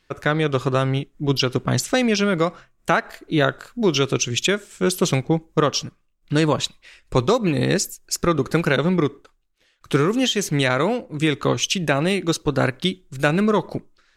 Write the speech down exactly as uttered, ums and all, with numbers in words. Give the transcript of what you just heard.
wydatkami, a dochodami budżetu państwa i mierzymy go tak, jak budżet oczywiście w stosunku rocznym. No i właśnie, podobnie jest z produktem krajowym brutto, który również jest miarą wielkości danej gospodarki w danym roku.